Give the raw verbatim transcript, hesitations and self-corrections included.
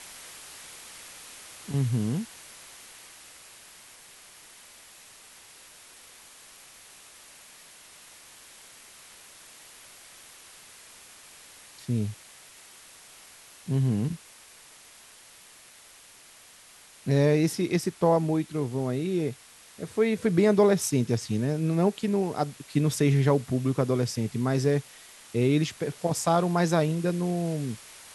Uhum. Sim. Uhum. É, esse, esse Thor, Amor e Trovão aí é, foi, foi bem adolescente, assim, né? Não que não, a- que não seja já o público adolescente, mas é, é, eles pe- forçaram mais ainda no,